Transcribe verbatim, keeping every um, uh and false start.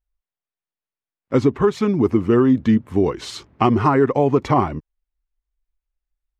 As a person with a very deep voice, I'm hired all the time.